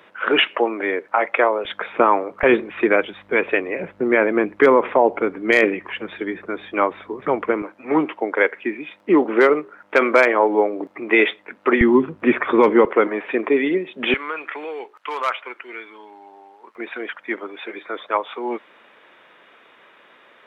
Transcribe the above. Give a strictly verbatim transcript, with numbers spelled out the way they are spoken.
responder àquelas que são as necessidades do S N S, nomeadamente pela falta de médicos no Serviço Nacional de Saúde. É um problema muito concreto que existe. E o Governo também, ao longo deste período, disse que resolveu o problema em sessenta dias, desmantelou toda a estrutura da Comissão Executiva do Serviço Nacional de Saúde,